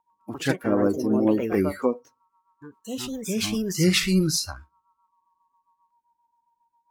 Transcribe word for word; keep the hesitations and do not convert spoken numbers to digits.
Očakávajte môj príchod. Teším sa. Teším sa.